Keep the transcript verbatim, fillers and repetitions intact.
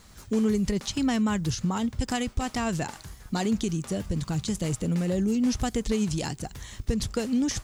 unul dintre cei mai mari dușmani pe care îi poate avea. Marin Chiriță, pentru că acesta este numele lui, nu-și poate trăi viața, pentru că nu-și